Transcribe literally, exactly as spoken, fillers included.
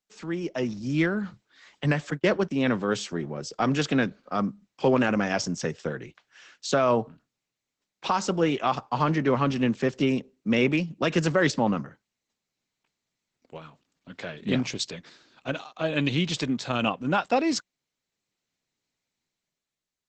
three a year, and I forget what the anniversary was. I'm just going to um, pull one out of my ass and say thirty. So possibly one hundred to one hundred fifty, maybe. Like, it's a very small number. Wow. Okay. Yeah. Interesting. And and he just didn't turn up. And that that is